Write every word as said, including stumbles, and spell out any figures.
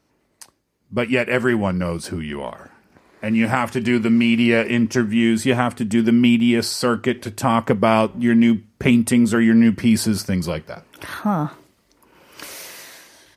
but yet everyone knows who you are. And you have to do the media interviews. You have to do the media circuit to talk about your new paintings or your new pieces, things like that. Huh.